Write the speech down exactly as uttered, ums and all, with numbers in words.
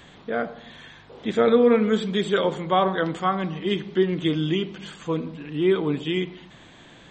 Ja, die Verlorenen müssen diese Offenbarung empfangen. Ich bin geliebt von je und je.